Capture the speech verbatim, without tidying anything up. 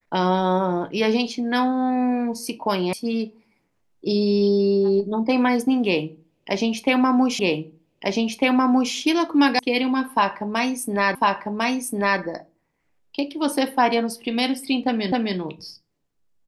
Ah, e a gente não se conhece e não tem mais ninguém. A gente tem uma mochila, a gente tem uma mochila com uma gaqueira e uma faca, mais nada, faca, mais nada. O que que você faria nos primeiros trinta minutos?